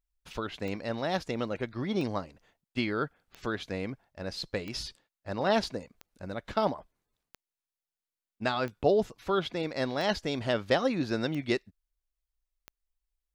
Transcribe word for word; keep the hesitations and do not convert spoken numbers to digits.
first name and last name in like a greeting line. Dear, first name, and a space, and last name, and then a comma. Now, if both first name and last name have values in them, you get